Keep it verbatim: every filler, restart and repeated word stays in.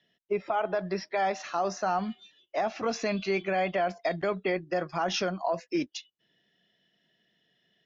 He further describes how some Afrocentric writers adopted their version of it.